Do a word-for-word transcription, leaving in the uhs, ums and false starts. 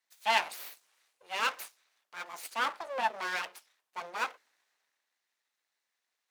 First, yet, at the start of midnight, the net